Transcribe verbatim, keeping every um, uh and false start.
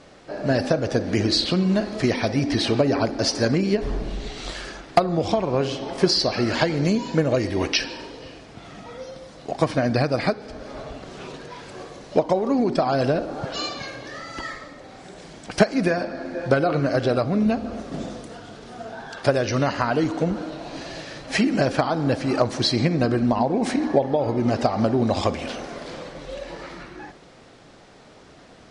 ما ثبتت به السنة في حديث سبيعة الأسلمية المخرج في الصحيحين من غير وجه. وقفنا عند هذا الحد. وقوله تعالى فإذا بلغن أجلهن فلا جناح عليكم فيما فعلن في أنفسهن بالمعروف والله بما تعملون خبير.